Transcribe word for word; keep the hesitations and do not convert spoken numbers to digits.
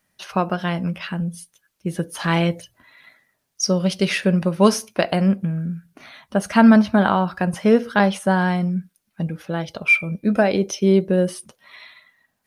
vorbereiten kannst, diese Zeit so richtig schön bewusst beenden. Das kann manchmal auch ganz hilfreich sein, wenn du vielleicht auch schon über E T bist,